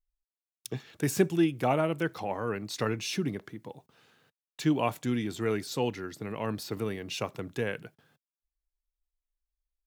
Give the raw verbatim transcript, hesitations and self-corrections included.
They simply got out of their car and started shooting at people. Two off-duty Israeli soldiers and an armed civilian shot them dead.